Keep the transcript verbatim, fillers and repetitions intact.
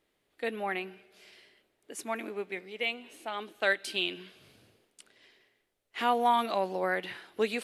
Good morning. This morning we will be reading Psalm thirteen. How long, O Lord, will you